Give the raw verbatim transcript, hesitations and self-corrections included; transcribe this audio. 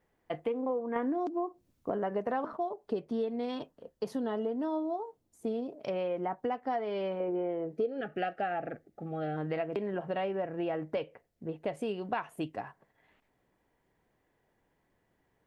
Tengo una Lenovo con la que trabajo, que tiene, es una Lenovo, ¿sí? Eh, la placa de, tiene una placa como de, de la que tienen los drivers Realtek, ¿viste? Así, básica.